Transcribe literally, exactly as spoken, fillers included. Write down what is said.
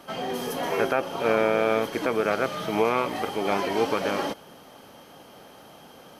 Tetap eh, kita berharap semua berpegang teguh pada